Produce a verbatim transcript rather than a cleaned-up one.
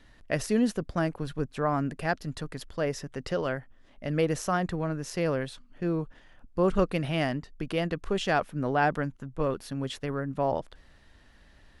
As soon as the plank was withdrawn, the captain took his place at the tiller and made a sign to one of the sailors, who, boat-hook in hand, began to push out from the labyrinth of boats in which they were involved.